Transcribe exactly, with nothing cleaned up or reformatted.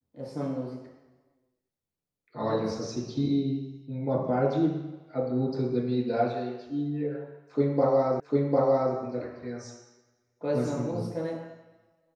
essa música. Olha, só sei que uma parte adulta da minha idade aí que foi embalado, foi embalado quando era criança Com com essa essa música. música, né?